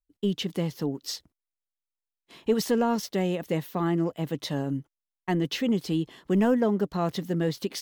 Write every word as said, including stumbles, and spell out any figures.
each of their thoughts. It was the last day of their final ever term, and the Trinity were no longer part of the most